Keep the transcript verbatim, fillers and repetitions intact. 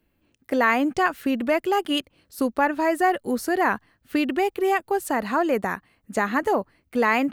client ᱟᱜ feedback ᱞᱟᱹᱜᱤᱫ supervisor ᱩᱥᱟᱹᱨᱟ ᱯᱷᱤᱰᱵᱮᱠ ᱨᱮᱭᱟᱜ ᱠᱚ ᱥᱟᱨᱦᱟᱣ ᱞᱮᱫᱟ ᱡᱟᱦᱟᱸ ᱫᱚ ᱠᱞᱟᱭᱮᱱᱴ